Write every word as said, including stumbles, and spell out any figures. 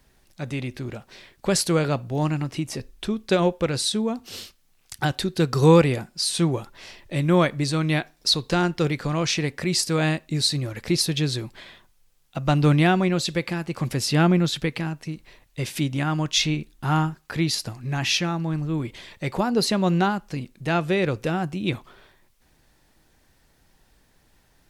Addirittura. Questa è la buona notizia, tutta opera sua, a tutta gloria sua. E noi bisogna soltanto riconoscere Cristo è il Signore, Cristo Gesù. Abbandoniamo i nostri peccati, confessiamo i nostri peccati e fidiamoci a Cristo, nasciamo in Lui. E quando siamo nati davvero da Dio,